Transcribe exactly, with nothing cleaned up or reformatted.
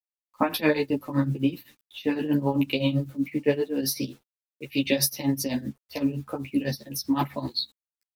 Contrary to common belief, children won't gain computer literacy if you just hand them tablet computers and smartphones.